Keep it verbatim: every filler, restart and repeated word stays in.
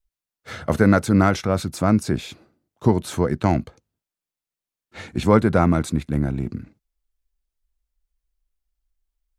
Auf der Nationalstraße zwanzig, kurz vor Étampes. Ich wollte damals nicht länger leben.